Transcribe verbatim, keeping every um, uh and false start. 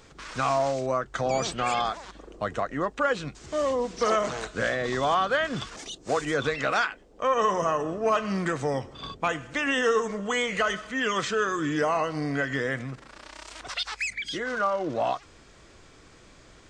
No, of course not. I got you a present. Oh, Bert. There you are, then. What do you think of that? Oh, how wonderful. My very own wig. I feel so young again. You know what?